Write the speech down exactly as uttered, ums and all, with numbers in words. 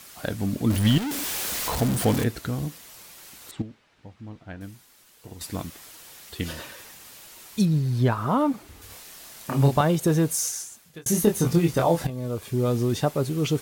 Album. Und wir kommen von Edgar zu nochmal einem Russland-Thema. Ja, wobei ich das jetzt, das ist jetzt natürlich der Aufhänger dafür. Also ich habe als Überschrift